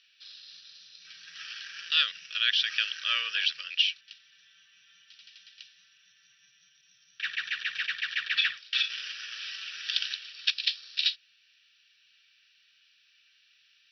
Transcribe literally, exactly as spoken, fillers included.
Oh, that actually killed him. Oh, there's a bunch.